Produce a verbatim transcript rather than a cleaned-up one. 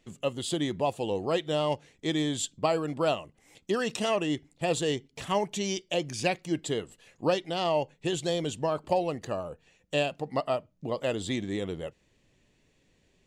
of the city of Buffalo. Right now, it is Byron Brown. Erie County has a county executive. Right now, his name is Mark Poloncarz. At, uh, well, add a Z to the end of that.